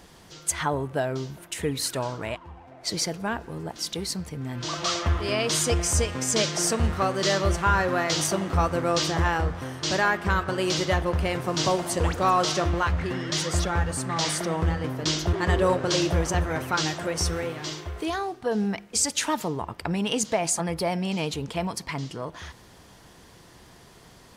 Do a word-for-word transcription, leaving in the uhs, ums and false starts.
tell the true story. So we said, right, well, let's do something then. The A six six six, some call the Devil's Highway and some call the road to hell. But I can't believe the devil came from Bolton and gorged on black peas astride a small stone elephant. And I don't believe there was ever a fan of Chris Rea. The album is a travellogue. I mean, it is based on a day me and Adrian came up to Pendle.